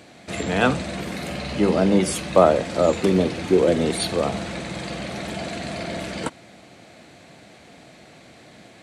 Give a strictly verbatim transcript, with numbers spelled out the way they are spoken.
Amen. Ioannis pa uh, pinag Ioannis pa.